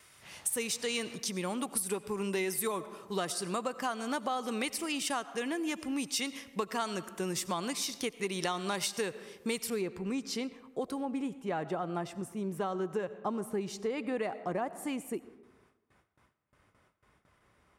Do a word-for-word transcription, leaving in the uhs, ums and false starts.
Sayıştay'ın iki bin on dokuz raporunda yazıyor. Ulaştırma Bakanlığı'na bağlı metro inşaatlarının yapımı için bakanlık danışmanlık şirketleriyle anlaştı. Metro yapımı için otomobil ihtiyacı anlaşması imzaladı. Ama Sayıştay'a göre araç sayısı